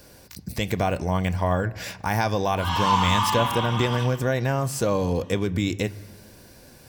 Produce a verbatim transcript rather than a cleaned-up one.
think about it long and hard. I have a lot of grown man stuff that I'm dealing with right now, so it would be it